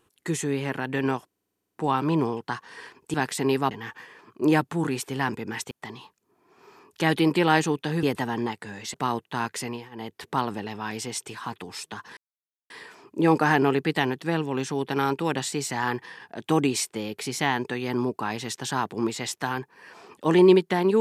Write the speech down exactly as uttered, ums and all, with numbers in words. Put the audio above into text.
kysyi herra de Norpois minulta, tiväkseni vapenä, ja puristi lämpimästi täni. Käytin tilaisuutta hyvietävän näköisesti, pauttaakseni hänet palvelevaisesti hatusta, jonka hän oli pitänyt velvollisuutenaan tuoda sisään todisteeksi sääntöjen mukaisesta saapumisestaan. Oli nimittäin